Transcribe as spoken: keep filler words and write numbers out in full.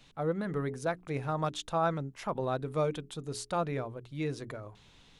I remember exactly how much time and trouble I devoted to the study of it years ago.